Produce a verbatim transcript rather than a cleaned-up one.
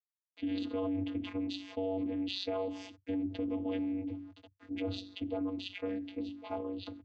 He's going to transform himself into the wind just to demonstrate his powers.